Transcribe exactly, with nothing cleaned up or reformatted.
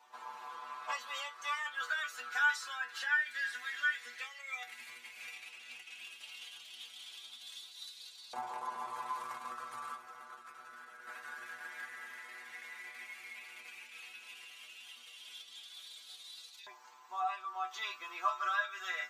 As we head down, you'll notice the coastline changes and we leave the dollar off. My, over my jig and he hovered over there.